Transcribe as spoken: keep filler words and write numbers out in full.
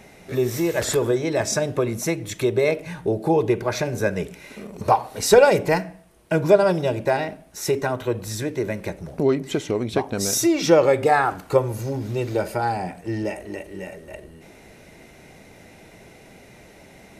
Plaisir à surveiller la scène politique du Québec au cours des prochaines années. Bon, mais cela étant, un gouvernement minoritaire, c'est entre dix-huit et vingt-quatre mois. Oui, c'est ça, exactement. Bon, si je regarde, comme vous venez de le faire, la, la, la, la,